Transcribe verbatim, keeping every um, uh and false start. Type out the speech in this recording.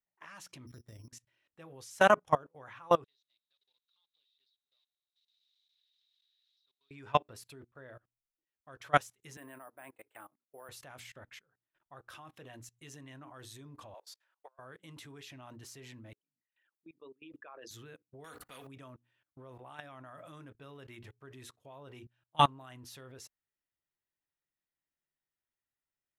Ask him for things that will set apart or hallow his name. Will you help us through prayer? Our trust isn't in our bank account or our staff structure. Our confidence isn't in our Zoom calls or our intuition on decision making. We believe God is at work, but we don't rely on our own ability to produce quality online services.